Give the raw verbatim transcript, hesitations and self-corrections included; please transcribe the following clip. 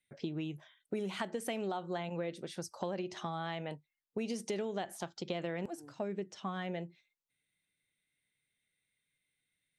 We, we had the same love language, which was quality time. And we just did all that stuff together. And it was COVID time. And